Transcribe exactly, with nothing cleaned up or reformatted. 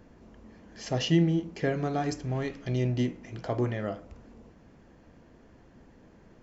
Sashimi, Caramelized Maui Onion Dip and Carbonara